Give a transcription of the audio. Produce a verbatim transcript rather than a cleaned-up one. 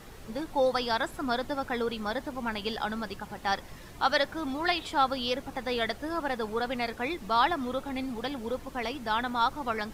கோவை அரசு மருத்துவக் கல்லூரி மருத்துவமனையில் அனுமதிக்கப்பட்டார். அவருக்கு மூளைச்சாவு ஏற்பட்டதை அடுத்து அவரது உறவினர்கள் பாலமுருகனின் உடல் உறுப்புகளை தானமாக வழங்கி